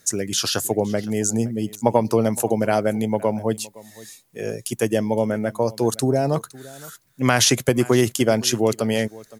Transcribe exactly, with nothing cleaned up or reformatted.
is sose fogom megnézni, mert itt magamtól nem fogom rávenni magam, hogy kitegyem magam ennek a tortúrának. Másik pedig, hogy egy kíváncsi voltam ilyen